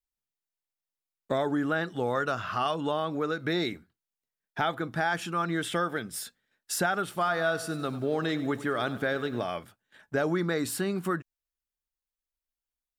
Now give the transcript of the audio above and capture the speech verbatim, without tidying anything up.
Oh, relent, Lord, how long will it be? Have compassion on your servants. Satisfy us in the morning with your unfailing love, that we may sing for